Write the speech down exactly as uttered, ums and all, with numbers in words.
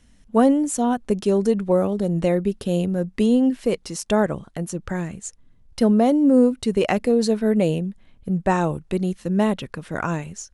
One sought the gilded world, and there became a being fit to startle and surprise, till men moved to the echoes of her name and bowed beneath the magic of her eyes.